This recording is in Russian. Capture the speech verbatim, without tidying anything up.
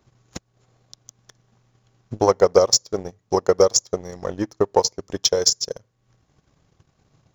благодарственный благодарственные молитвы после причастия